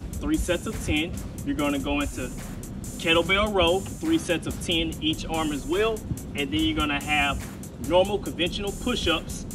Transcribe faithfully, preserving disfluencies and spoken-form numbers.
three sets of ten. You're going to go into kettlebell row, three sets of ten each arm as well. And then you're going to have normal conventional push-ups,